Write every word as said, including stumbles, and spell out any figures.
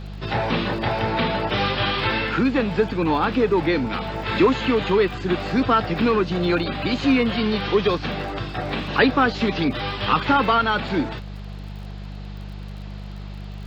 空前絶後のアーケードゲームが常識を超越するスーパーテクノロジーにより ピーシー エンジンに登場するハイパーシューティングアフターバーナーツー。